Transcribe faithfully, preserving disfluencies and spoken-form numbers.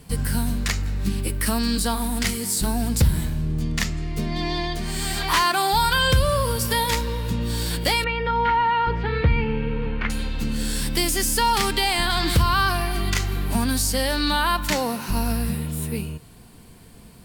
To come, it comes on its own time. I don't wanna lose them, they mean the world to me. This is so damn hard, wanna set my poor heart free.